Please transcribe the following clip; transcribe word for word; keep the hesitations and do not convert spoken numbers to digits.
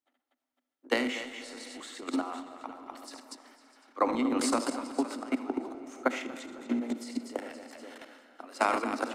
Déšť se spustil náhle a hladce. Proměnil Sazka pod na jeho ruku v kaši připomínající dřev, ale zároveň začal